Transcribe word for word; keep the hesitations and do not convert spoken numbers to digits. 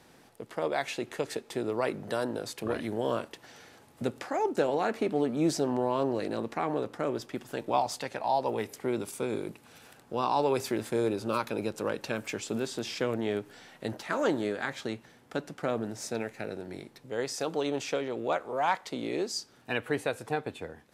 The probe actually cooks it to the right doneness to right. what you want. The probe, though, a lot of people use them wrongly. Now, the problem with the probe is people think, well, I'll stick it all the way through the food. Well, all the way through the food is not going to get the right temperature. So this is showing you and telling you, actually, put the probe in the center cut of the meat. Very simple. Even shows you what rack to use. And it presets the temperature.